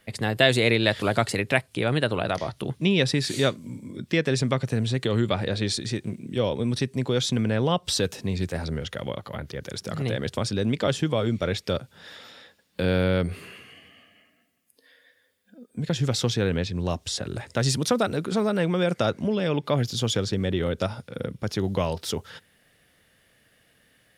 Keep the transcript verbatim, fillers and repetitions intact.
Eikö nämä täysin erille, että tulee kaksi eri trackia vai mitä tulee tapahtuu? Niin ja siis ja tieteellisen akateemisen sekin on hyvä ja siis si, joo, mutta sitten niin jos sinne menee lapset, niin sittenhän se myöskään voi olla kauhean tieteellistä ja akateemista, niin. Vaan silleen, että mikä olisi hyvä ympäristö, öö, mikä olisi hyvä sosiaalinen media lapselle? Tai siis, mutta sanotaan, sanotaan näin, kun mä vertaan, että mulla ei ollut kauheasti sosiaalisia medioita, paitsi joku Galtsu.